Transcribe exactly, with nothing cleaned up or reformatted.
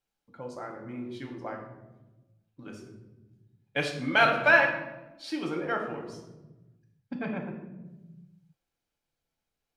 co-signing me. She was like, listen. And she, matter of fact, she was in the Air Force.